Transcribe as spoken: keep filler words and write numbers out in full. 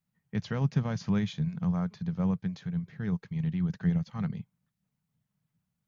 Its relative isolation allowed to develop into an imperial community with great autonomy.